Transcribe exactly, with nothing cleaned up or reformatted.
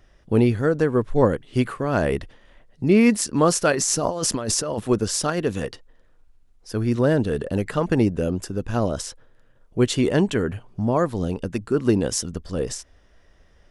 When he heard their report, he cried, "Needs must I solace myself with the sight of it." So he landed and accompanied them to the palace, which he entered, marveling at the goodliness of the place.